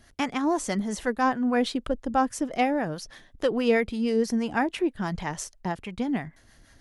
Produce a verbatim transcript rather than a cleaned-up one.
And Allison has forgotten where she put the box of arrows that we are to use in the archery contest after dinner.